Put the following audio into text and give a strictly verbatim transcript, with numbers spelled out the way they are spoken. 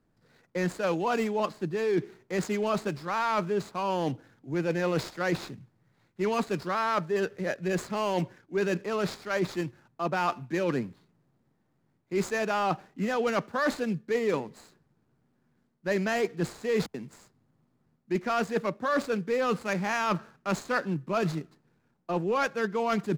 And so what he wants to do is he wants to drive this home with an illustration. He wants to drive this home with an illustration about building. He said, uh, you know, when a person builds, they make decisions. Because if a person builds, they have a certain budget of what they're going to